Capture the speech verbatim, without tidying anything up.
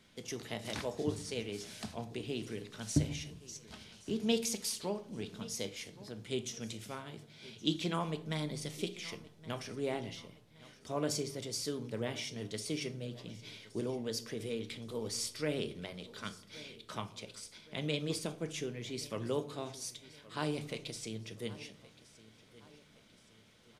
that you can have a whole series of behavioural concessions. It makes extraordinary concessions on page twenty-five. Economic man is a fiction, not a reality. Policies that assume the rational decision-making will always prevail can go astray in many con contexts and may miss opportunities for low-cost, high-efficacy intervention.